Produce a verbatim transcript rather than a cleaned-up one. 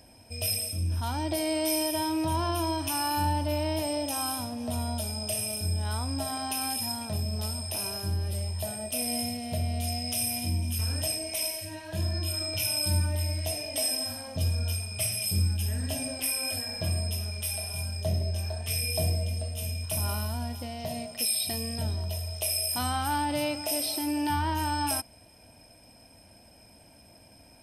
Hare Rama, Hare Rama, Rama Rama, Hare Hare. Hare Krishna, Hare Krishna.